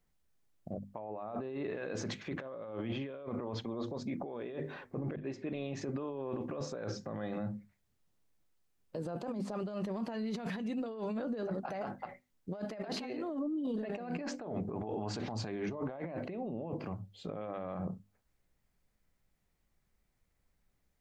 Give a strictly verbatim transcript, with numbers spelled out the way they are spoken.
Paulada e eh, você tinha que ficar ah, vigiando para você pelo menos conseguir correr, para não perder a experiência do, do processo também, né? Exatamente, tá me dando até vontade de jogar de novo, meu Deus, vou até, vou até baixar de Porque novo o milho, é aquela velho. questão, vo- você consegue jogar e ganhar. Tem um outro, ah,